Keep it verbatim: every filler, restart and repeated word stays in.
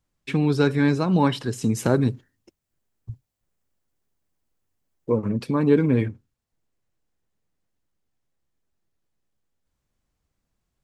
uns aviões à mostra, assim, sabe? Pô, muito maneiro mesmo.